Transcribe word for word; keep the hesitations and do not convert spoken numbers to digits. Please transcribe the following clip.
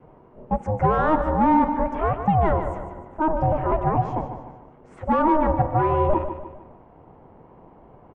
It's God's way of protecting us from dehydration, swelling of the brain,